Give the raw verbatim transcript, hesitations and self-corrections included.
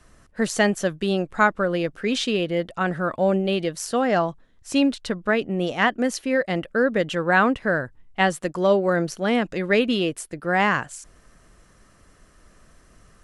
Her sense of being properly appreciated on her own native soil seemed to brighten the atmosphere and herbage around her, as the glowworm's lamp irradiates the grass.